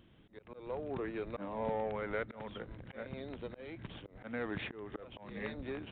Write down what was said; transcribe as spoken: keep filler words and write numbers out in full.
Getting a little older, you know. Oh, well, that don't... That pains and aches. And that never shows up on the hinges.